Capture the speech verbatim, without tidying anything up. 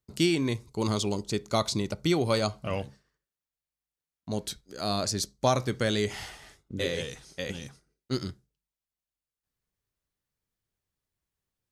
kiinni, kunhan sulla on sit kaksi niitä piuhoja. Joo. Mut äh, siis partypeli ei. Ei. ei. Niin.